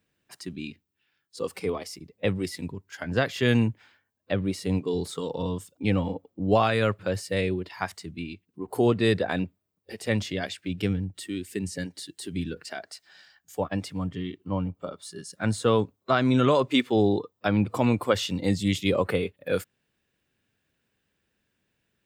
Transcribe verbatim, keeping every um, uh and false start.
have to be sort of K Y C'd. Every single transaction, every single sort of, you know, wire per se would have to be recorded and potentially actually be given to FinCEN to, to be looked at for anti-money laundering purposes. And so, I mean, a lot of people, I mean, the common question is usually, okay, if